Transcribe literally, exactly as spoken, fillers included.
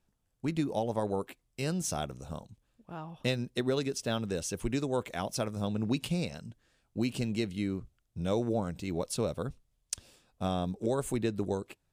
we do all of our work inside of the home. Wow. And it really gets down to this. If we do the work outside of the home, and we can, we can give you no warranty whatsoever. Um, or if we did the work